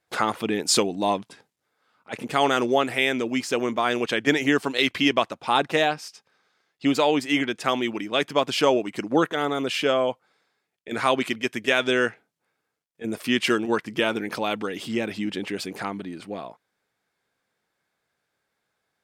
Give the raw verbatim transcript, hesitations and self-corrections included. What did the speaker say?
confident, so loved. I can count on one hand the weeks that went by in which I didn't hear from A P about the podcast. He was always eager to tell me what he liked about the show, what we could work on on the show, and how we could get together in the future and work together and collaborate. He had a huge interest in comedy as well.